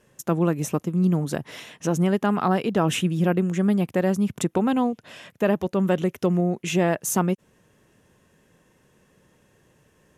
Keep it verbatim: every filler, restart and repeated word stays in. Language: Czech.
stavu legislativní nouze. Zazněly tam ale i další výhrady, můžeme některé z nich připomenout, které potom vedly k tomu, že sami